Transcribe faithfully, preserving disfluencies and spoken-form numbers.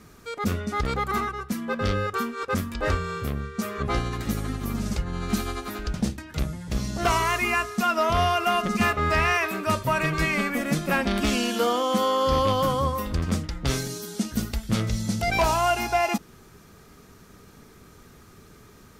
Daría todo lo que tengo por vivir tranquilo, por ver